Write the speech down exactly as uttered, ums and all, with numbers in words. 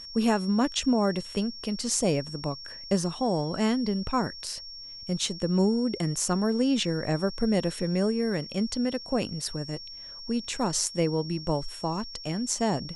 We have much more to think and to say of the book, as a whole and in parts, and should the mood and summer leisure ever permit a familiar and intimate acquaintance with it, we trust they will be both thought and said.